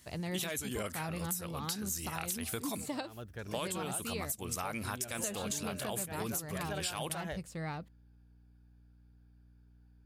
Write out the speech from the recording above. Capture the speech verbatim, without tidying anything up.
Ich heiße Jörg Kürze und Sie herzlich willkommen. Heute, so kann man es wohl sagen, hat ganz Deutschland auf Brunsbüttel geschaut.